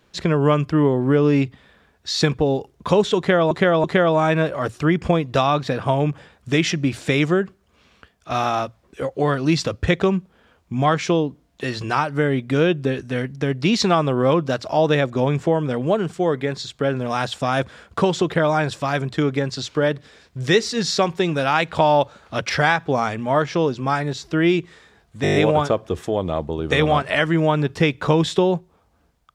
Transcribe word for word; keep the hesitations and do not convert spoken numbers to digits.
Just going to run through a really simple. Coastal Carolina, Carolina are three-point dogs at home. They should be favored, uh, or, or at least a pick 'em. Marshall is not very good. They're, they're they're decent on the road. That's all they have going for them. They're one and four against the spread in their last five. Coastal Carolina is five and two against the spread. This is something that I call a trap line. Marshall is minus three. They well, want it's up to four now. Believe it. They or want not. everyone to take Coastal.